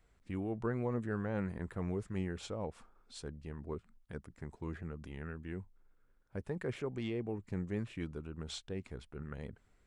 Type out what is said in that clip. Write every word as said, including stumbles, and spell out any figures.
"If you will bring one of your men and come with me yourself," said Gimblett at the conclusion of the interview, "I think I shall be able to convince you that a mistake has been made."